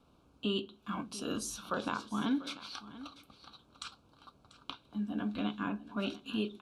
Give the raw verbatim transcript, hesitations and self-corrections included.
eight ounces for that one. And then I'm going to add zero point eight